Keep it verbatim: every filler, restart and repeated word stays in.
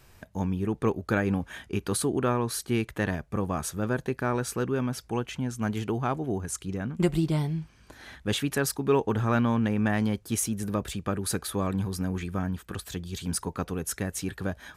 o míru pro Ukrajinu. I to jsou události, které pro vás ve Vertikále sledujeme společně s Naděždou Hávovou. Hezký den. Dobrý den. Ve Švýcarsku bylo odhaleno nejméně tisíc dva případů sexuálního zneužívání v prostředí římskokatolické církve.